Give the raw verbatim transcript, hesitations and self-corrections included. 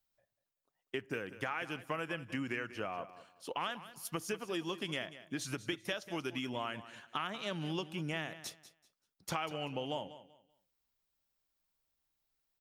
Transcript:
if the guys in front of them do their job. So I'm specifically looking at, this is a big test for the D-line, I am looking at Tywone Malone.